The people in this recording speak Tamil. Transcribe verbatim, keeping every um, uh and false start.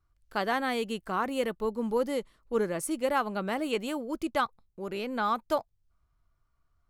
கதாநாயகி கார் ஏற போகும்போது ஒரு ரசிகர் அவங்க மேல எதையோ ஊத்திட்டான், ஒரே நாத்தம்.